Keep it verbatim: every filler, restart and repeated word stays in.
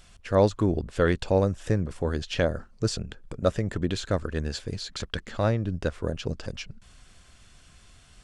Charles Gould, very tall and thin before his chair, listened, but nothing could be discovered in his face except a kind and deferential attention.